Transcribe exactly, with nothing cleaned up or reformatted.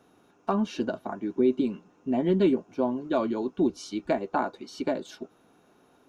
当时的法律规定，男人的泳装要由肚脐盖大腿膝盖处。